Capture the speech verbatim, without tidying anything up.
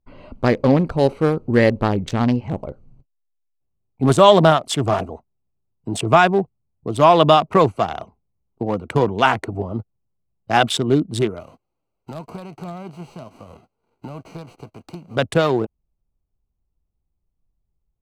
by Owen Colfer, read by Johnny Heller. It was all about survival, and survival was all about profile, or the total lack of one, absolute zero. No credit cards or cell phone, no trips to Petit Bateau